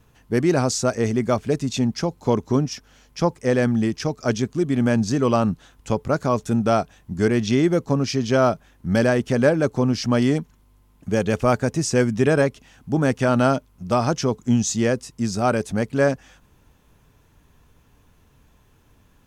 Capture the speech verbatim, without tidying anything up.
ve bilhassa ehli gaflet için çok korkunç, çok elemli, çok acıklı bir menzil olan toprak altında göreceği ve konuşacağı melaikelerle konuşmayı ve refakati sevdirerek bu mekana daha çok ünsiyet izhar etmekle